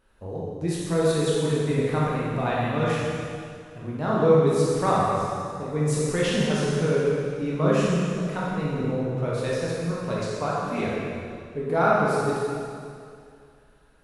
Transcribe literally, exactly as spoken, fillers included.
This process would have been accompanied by an emotion, and we now learn with surprise that when suppression has occurred, the emotion accompanying the normal process has been replaced by fear, regardless of its